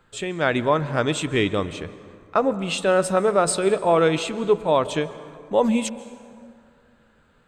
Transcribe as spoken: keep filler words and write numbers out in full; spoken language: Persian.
چه این مریوان همه چی پیدا میشه، اما بیشتر از همه وسایل آرایشی بود و پارچه. مام هیچ